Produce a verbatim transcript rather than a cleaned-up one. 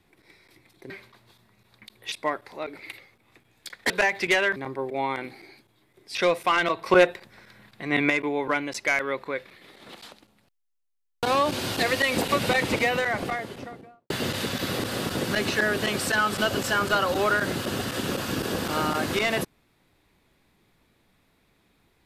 the spark plug. Put it back together. Number one. Show a final clip, and then maybe we'll run this guy real quick. So everything's put back together. I fired the truck up. Make sure everything sounds, nothing sounds out of order. Uh, again, it's